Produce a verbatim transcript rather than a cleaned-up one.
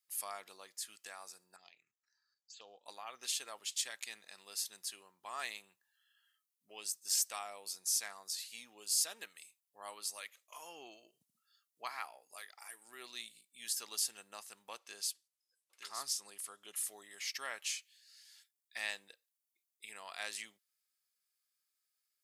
five to like two thousand nine. So a lot of the shit I was checking and listening to and buying was the styles and sounds he was sending me, where I was like, oh, wow, like I really used to listen to nothing but this constantly for a good four year stretch. And, you know, as you